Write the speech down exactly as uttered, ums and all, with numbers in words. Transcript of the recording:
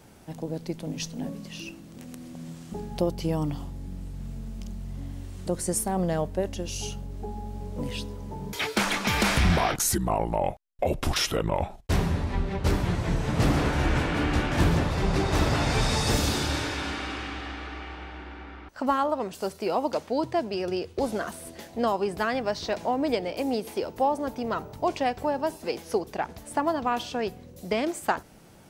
Nekoga ti to ništa ne vidiš. To ti je ono. Dok se sam ne opečeš, ništa. Maksimalno opušteno. Hvala vam što ste i ovoga puta bili uz nas. Novo izdanje vaše omiljene emisije o poznatima očekuje vas već sutra. Samo na vašoj D M Sad.